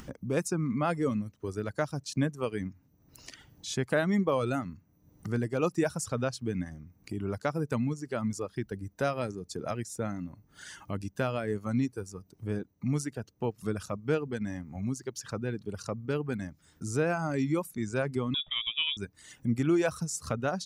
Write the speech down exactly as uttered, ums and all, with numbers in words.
בעצם מה הגאונות פה? זה לקחת שני דברים שקיימים בעולם, ולגלות יחס חדש ביניהם. כאילו לקחת את המוזיקה המזרחית, הגיטרה הזאת של אריסן, או, או הגיטרה היוונית הזאת, ומוזיקת פופ ולחבר ביניהם, או מוזיקה פסיכדלית ולחבר ביניהם. זה היופי, זה הגאונות. זה. הם גילו יחס חדש